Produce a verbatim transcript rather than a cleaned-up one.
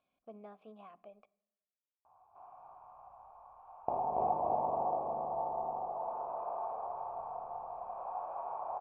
but nothing happened.